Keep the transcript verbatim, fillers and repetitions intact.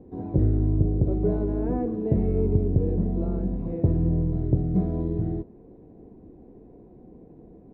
A brown-eyed lady with blonde hair.